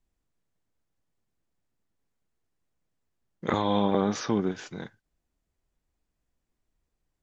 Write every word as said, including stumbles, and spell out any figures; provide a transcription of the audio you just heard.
ああ、そうですね。